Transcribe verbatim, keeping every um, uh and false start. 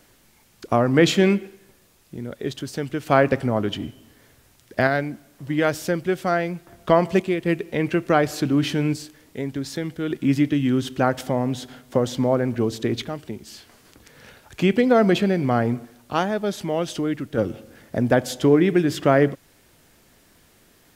Our mission, you know, is to simplify technology. And we are simplifying complicated enterprise solutions into simple, easy-to-use platforms for small and growth stage companies. Keeping our mission in mind, I have a small story to tell, and that story will describe